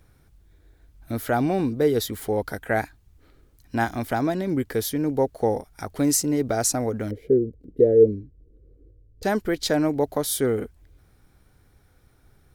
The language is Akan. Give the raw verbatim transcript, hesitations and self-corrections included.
Mframa mu bɛyɛ sufo kakra. Na mframa no mmirikasu no bɔkɔ akwansine ebaasa wɔ dɔnhwer biara mu. Temperature no bɔkɔ sor.